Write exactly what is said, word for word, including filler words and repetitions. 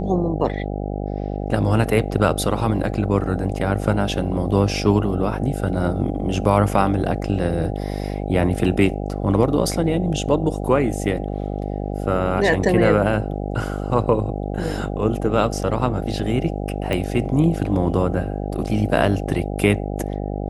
من بره. لا، ما هو انا تعبت بقى بصراحة من اكل بره ده. انتي عارفة انا عشان موضوع الشغل ولوحدي، فانا مش بعرف اعمل اكل آه، يعني في البيت. وانا برضو اصلا يعني مش بطبخ كويس يعني، لا فعشان كده تمام. بقى مم. قلت بقى بصراحة ما فيش غيرك هيفيدني في الموضوع ده، تقولي لي بقى التريكات